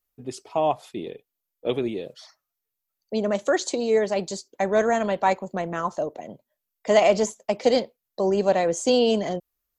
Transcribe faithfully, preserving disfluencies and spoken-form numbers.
this path for you over the years? You know, my first two years, I just, I rode around on my bike with my mouth open because I, I just, I couldn't believe what I was seeing. And